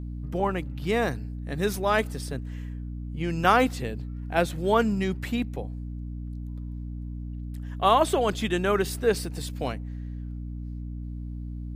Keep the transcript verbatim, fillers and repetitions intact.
born again in His likeness and united as one new people. I also want you to notice this at this point.